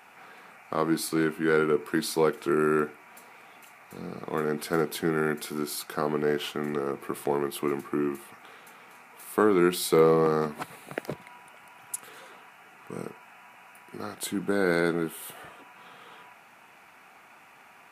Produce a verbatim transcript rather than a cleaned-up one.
Obviously, if you added a pre-selector uh, or an antenna tuner to this combination, uh, performance would improve further. So, uh, but not too bad if